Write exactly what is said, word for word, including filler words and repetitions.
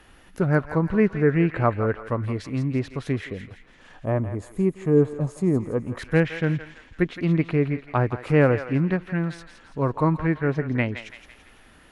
to have completely recovered from his indisposition, and his features assumed an expression which indicated either careless indifference or complete resignation.